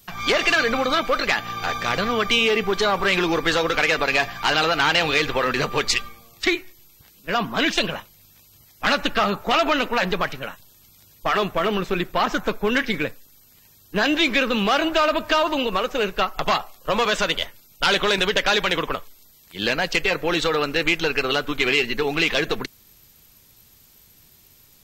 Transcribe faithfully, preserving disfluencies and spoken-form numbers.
ஏற்கனவே ரெண்டு மூணு தடவை போட்டிருக்கேன். கடன் வட்டி ஏறி போச்சு, அப்புறம் எங்களுக்கு ஒரு பைசா கூட கிடைக்காது பாருங்க. அதனாலதான் நானே உங்க கையெழுத்து போட வேண்டியதா போச்சு. மனுஷங்களா பணத்துக்காக கொலை பண்ண கூட அஞ்ச மாட்டீங்களா? பணம் பணம்னு சொல்லி பாசத்தை கொண்டுட்டீங்களே, நன்றிங்கிறது மருந்து அளவுக்காவது உங்க மனசுல இருக்கா? அப்பா ரொம்ப பேசாதீங்க. நாளைக்குள்ள இந்த வீட்டை காலி பண்ணி கொடுக்கணும். இல்லன்னா செட்டியார் போலீஸோட வந்து வீட்டுல இருக்கிறதெல்லாம் தூக்கி வெளியேறிட்டு உங்களையும் கழுத்த